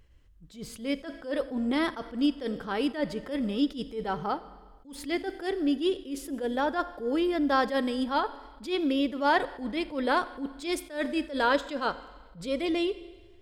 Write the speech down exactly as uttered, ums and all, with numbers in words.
जिसले तक्कर उ'न्नै अपनी तनखाही दा जिकर नेईं कीते दा हा उसले तक्कर मिगी इस गल्ला दा कोई अंदाजा नेईं हा जे मेदवार उ'दे कोला उच्चे स्तर दी तलाश च हा जेह्दे लेई